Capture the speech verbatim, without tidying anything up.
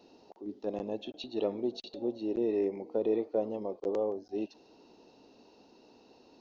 ukubitana nacyo ukigera muri iki kigo giherereye mu karere ka Nyamagabe ahahoze hitwa